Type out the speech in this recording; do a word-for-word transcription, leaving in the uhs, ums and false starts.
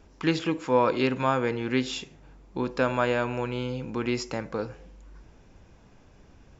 Please Look For Irma when YOU REACH Uttamayanmuni Buddhist Temple